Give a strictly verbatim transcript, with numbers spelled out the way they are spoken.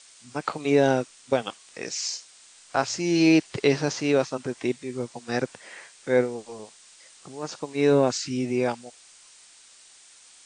Una comida, bueno, es así, es así bastante típico de comer, pero ¿cómo has comido así, digamos?